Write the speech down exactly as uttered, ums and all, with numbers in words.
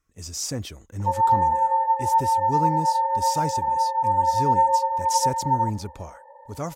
is essential in overcoming them. It's this willingness, decisiveness, and resilience that sets Marines apart. With our